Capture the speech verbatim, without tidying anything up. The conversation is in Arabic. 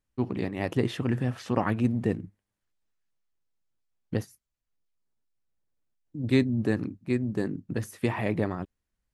شغل يعني هتلاقي الشغل فيها بسرعة جدا. بس جدا جدا، بس في حاجة يا معلم.